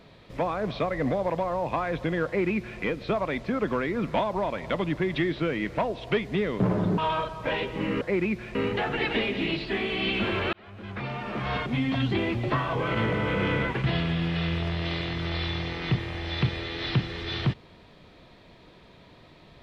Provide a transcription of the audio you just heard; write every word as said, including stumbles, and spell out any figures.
Five, sunny and warmer tomorrow, highs to near eighty. It's seventy-two degrees. Bob Raleigh, W P G C, Pulse Beat News. eighty. W P G C. Music Power.